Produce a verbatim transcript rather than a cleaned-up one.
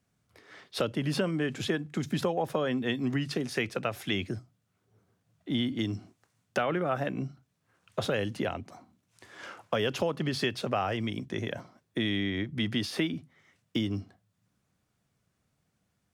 Så det er ligesom, du ser, du, vi står over for en, en retail-sektor, der er flækket i en dagligvarehandel, og så alle de andre. Og jeg tror, det vil sætte sig varig i men, det her. Øh, vi vil se en